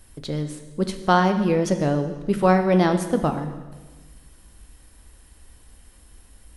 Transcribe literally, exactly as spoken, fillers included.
which five years ago, before I renounced the bar,